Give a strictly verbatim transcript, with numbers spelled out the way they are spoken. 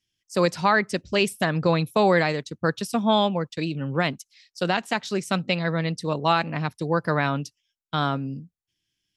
So it's hard to place them going forward, either to purchase a home or to even rent. So that's actually something I run into a lot and I have to work around. Um,